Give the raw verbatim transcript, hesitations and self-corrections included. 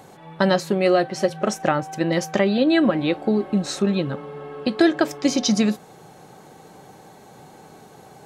Она сумела описать пространственное строение молекулы инсулина. И только в тысяча девятьсот